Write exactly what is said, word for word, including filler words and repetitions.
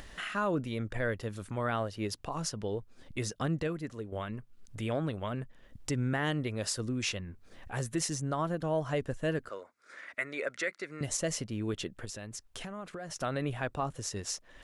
How the imperative of morality is possible is undoubtedly one, the only one, demanding a solution, as this is not at all hypothetical, and the objective necessity which it presents cannot rest on any hypothesis,